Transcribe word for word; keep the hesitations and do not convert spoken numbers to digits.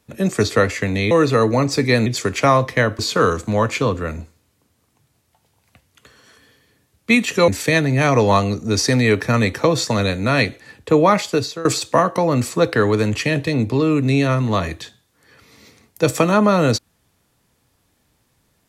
infrastructure needs, stores are once again needs for childcare to serve more children. Beachgoers fanning out along the San Diego County coastline at night to watch the surf sparkle and flicker with enchanting blue neon light. The phenomenon is